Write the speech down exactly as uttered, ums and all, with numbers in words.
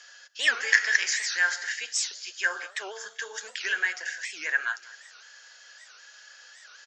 Heel wichtig is zelfs de fiets die jou die tolve tûzen kilometer verfieren moat.